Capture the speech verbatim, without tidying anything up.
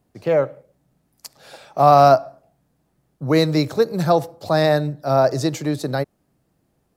Take care. Uh, when the Clinton Health Plan uh, is introduced in nineteen